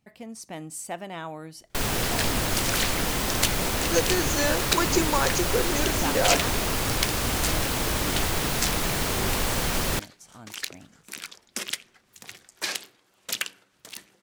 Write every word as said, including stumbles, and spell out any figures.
Americans spend seven hours. ГТЗ, математика, мерзляк. On screen.